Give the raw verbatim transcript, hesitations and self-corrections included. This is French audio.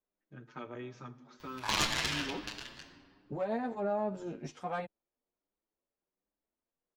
Un travail cent pour cent remote? Ouais, voilà, je, je travaille